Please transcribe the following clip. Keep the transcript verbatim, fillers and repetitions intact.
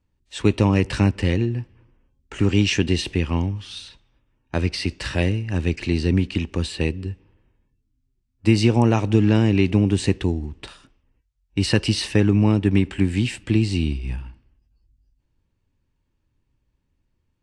souhaitant être un tel, plus riche d'espérance, avec ses traits, avec les amis qu'il possède, désirant l'art de l'un et les dons de cet autre, et satisfait le moins de mes plus vifs plaisirs.